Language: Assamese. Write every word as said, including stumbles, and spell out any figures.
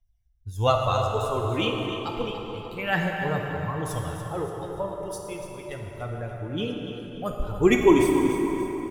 যোৱা পাঁচ বছৰ ধৰি আপুনি একেৰাহে কৰা সমালোচনা আৰু অসন্তুষ্টিৰ সৈতে মোকাবিলা কৰি মই ভাগৰি পৰিছোঁ।